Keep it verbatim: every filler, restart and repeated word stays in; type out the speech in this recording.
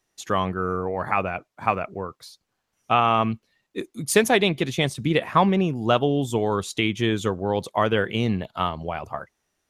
stronger or how that how that works. Um, since I didn't get a chance to beat it, how many levels or stages or worlds are there in um, Wild Heart?